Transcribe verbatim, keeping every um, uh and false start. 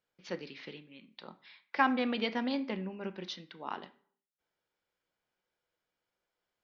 di riferimento, cambia immediatamente il numero percentuale.